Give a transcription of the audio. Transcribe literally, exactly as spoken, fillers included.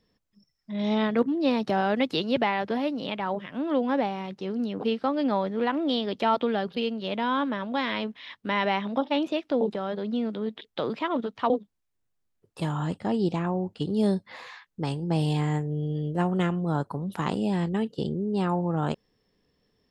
À đúng nha, trời ơi nói chuyện với bà là tôi thấy nhẹ đầu hẳn luôn á bà, chịu nhiều khi có cái người tôi lắng nghe rồi cho tôi lời khuyên vậy đó mà không có ai, mà bà không có phán xét tôi, trời ơi, tự nhiên tôi tự khắc là tôi thông. Trời ơi, có gì đâu, kiểu như bạn bè lâu năm rồi cũng phải à, nói chuyện với nhau rồi